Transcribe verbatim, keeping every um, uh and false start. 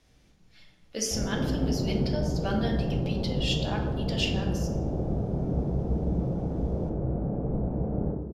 Bis zum Anfang des Winters wandern die Gebiete starken Niederschlags